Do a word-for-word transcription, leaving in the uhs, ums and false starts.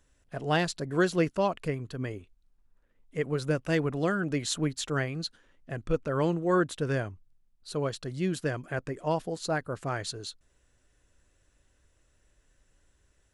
At last a grisly thought came to me. It was that they would learn these sweet strains and put their own words to them, so as to use them at the awful sacrifices.